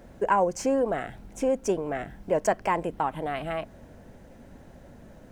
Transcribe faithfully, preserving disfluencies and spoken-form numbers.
เอาชื่อมาชื่อจริงมาเดี๋ยวจัดการติดต่อทนายให้